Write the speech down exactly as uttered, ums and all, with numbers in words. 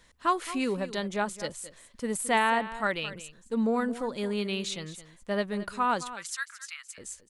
How few have done justice to the sad partings, the mournful alienations that have been caused by circumstances.